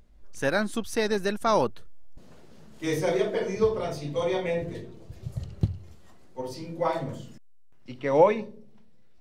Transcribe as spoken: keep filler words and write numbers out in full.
serán subsedes del FAOT. Que se había perdido transitoriamente por cinco años y que hoy